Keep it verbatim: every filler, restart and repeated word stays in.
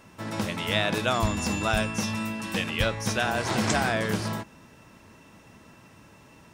and he added on some lights. Then he upsized the tires.